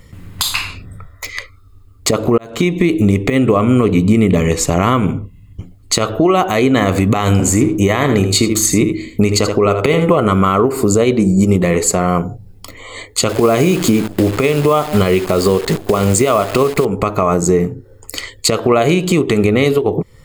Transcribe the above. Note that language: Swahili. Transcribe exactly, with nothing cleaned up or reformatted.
Chakula kipi ni pendwa mno jijini Dar es Salaam? Chakula aina ya vibanzi, yaani chipsi, ni chakula pendwa na maarufu zaidi jijini Dar es Salaam. Chakula hiki hupendwa na rika zote, kuanzia watoto mpaka wazee. Chakula hiki hutengenezwa kwa